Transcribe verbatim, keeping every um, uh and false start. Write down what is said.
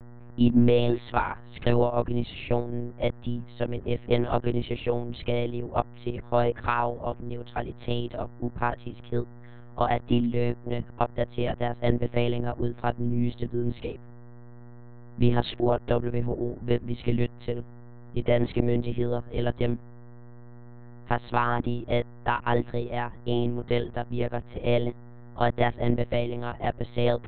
I et mailsvar skriver organisationen, at de som en F N-organisation skal leve op til høje krav om neutralitet og upartiskhed, og at de løbende opdaterer deres anbefalinger ud fra den nyeste videnskab. Vi har spurgt W H O, hvem vi skal lytte til, de danske myndigheder eller dem. Har svaret de, at der aldrig er en model, der virker til alle, og at deres anbefalinger er baseret